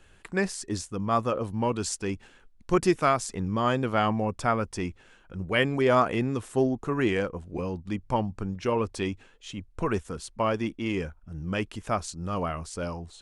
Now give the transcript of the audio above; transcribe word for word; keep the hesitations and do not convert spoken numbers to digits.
Meekness is the mother of modesty, putteth us in mind of our mortality, and when we are in the full career of worldly pomp and jollity, she putteth us by the ear, and maketh us know ourselves.